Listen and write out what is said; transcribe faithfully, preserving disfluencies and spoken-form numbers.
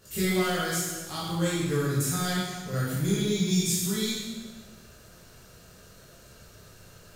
K Y R S operating during a time when our community needs free